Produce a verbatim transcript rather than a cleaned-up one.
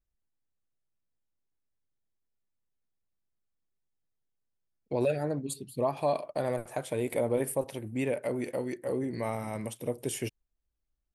والله يا عالم، بص بصراحة أنا ما أضحكش عليك. أنا بقالي فترة كبيرة أوي أوي أوي ما ما اشتركتش في